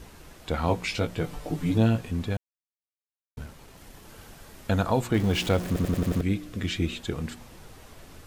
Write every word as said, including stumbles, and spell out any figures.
der Hauptstadt der Bukowina in der Eine aufregende Stadt mit einer bewegten Geschichte und